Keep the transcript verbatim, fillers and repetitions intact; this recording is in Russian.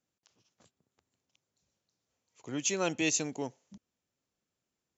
включи нам песенку